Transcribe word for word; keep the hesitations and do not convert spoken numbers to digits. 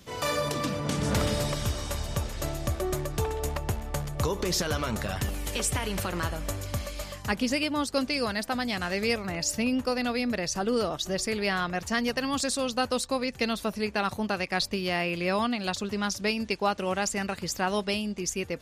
COPE Salamanca. Estar informado. Aquí seguimos contigo en esta mañana de viernes cinco de noviembre. Saludos de Silvia Merchán. Ya tenemos esos datos COVID que nos facilita la Junta de Castilla y León. En las últimas veinticuatro horas se han registrado veintisiete